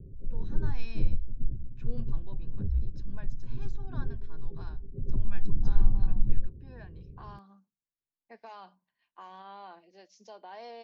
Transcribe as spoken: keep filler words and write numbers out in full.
또 하나의 좋은 방법인 것 같아요. 이 정말 진짜 해소라는 단어가 정말 적절한 것 아. 같아요. 그 표현이. 아. 그러니까 아 이제 진짜 나의